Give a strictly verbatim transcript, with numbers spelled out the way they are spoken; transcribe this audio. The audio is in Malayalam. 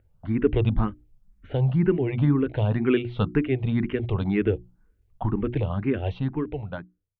ഗീതപ്രതിഭ സംഗീതം ഒഴികെയുള്ള കാര്യങ്ങളിൽ ശ്രദ്ധ കേന്ദ്രീകരിക്കാൻ തുടങ്ങിയത് കുടുംബത്തിൽ ആകെ ആശയക്കുഴപ്പമുണ്ടാക്കി.